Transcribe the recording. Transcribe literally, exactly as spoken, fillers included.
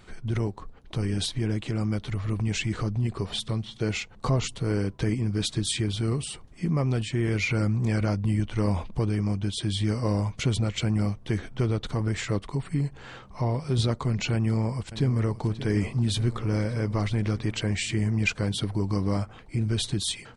dróg. To jest wiele kilometrów również i chodników, stąd też koszt tej inwestycji wzrósł i mam nadzieję, że radni jutro podejmą decyzję o przeznaczeniu tych dodatkowych środków i o zakończeniu w tym roku tej niezwykle ważnej dla tej części mieszkańców Głogowa inwestycji.